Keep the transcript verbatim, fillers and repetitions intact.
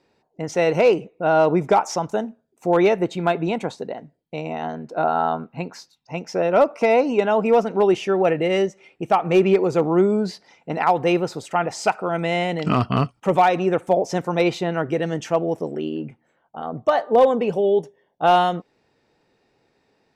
and said, hey, uh, we've got something for you that you might be interested in. And um, Hank, Hank said, okay, you know, he wasn't really sure what it is. He thought maybe it was a ruse, and Al Davis was trying to sucker him in and uh-huh. provide either false information or get him in trouble with the league. Um, but lo and behold, um,